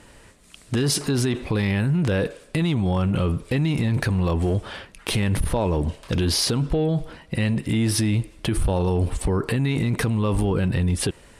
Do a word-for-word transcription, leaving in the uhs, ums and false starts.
This is a plan that anyone of any income level can follow. It is simple and easy to follow for any income level and any situation.